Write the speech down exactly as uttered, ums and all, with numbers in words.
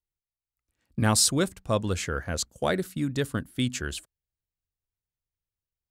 Now, Swift Publisher has quite a few different features.